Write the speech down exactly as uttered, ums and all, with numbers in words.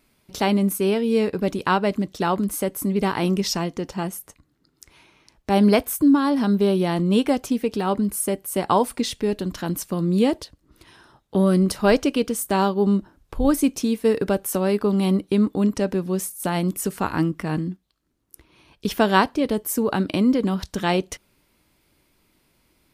kleinen Serie über die Arbeit mit Glaubenssätzen wieder eingeschaltet hast. Beim letzten Mal haben wir ja negative Glaubenssätze aufgespürt und transformiert und heute geht es darum, positive Überzeugungen im Unterbewusstsein zu verankern. Ich verrate dir dazu am Ende noch drei